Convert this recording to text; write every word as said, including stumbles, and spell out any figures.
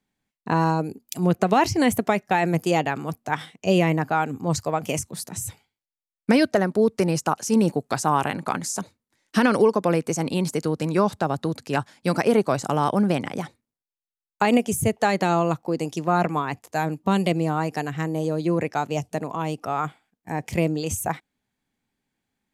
Ää, mutta varsinaista paikkaa emme tiedä, mutta ei ainakaan Moskovan keskustassa. Mä juttelen Putinista Sinikukka Saaren kanssa. Hän on ulkopoliittisen instituutin johtava tutkija, jonka erikoisalaa on Venäjä. Ainakin se taitaa olla kuitenkin varmaa, että tämän pandemia-aikana hän ei ole juurikaan viettänyt aikaa Kremlissä.